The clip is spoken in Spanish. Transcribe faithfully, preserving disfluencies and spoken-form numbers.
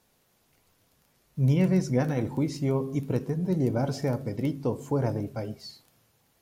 Nieves gana el juicio y pretende llevarse a Pedrito fuera del país.